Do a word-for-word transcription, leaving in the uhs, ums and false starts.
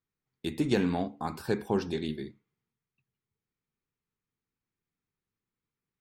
est également un très proche dérivé.